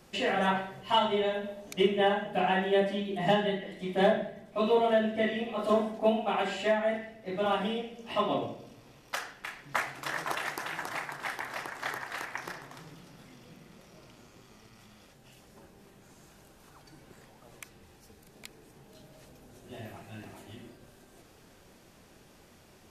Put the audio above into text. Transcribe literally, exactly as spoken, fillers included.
شعر حاضرا ضمن فعاليات هذا الاحتفال. حضورنا الكريم أترككم مع الشاعر إبراهيم حضر.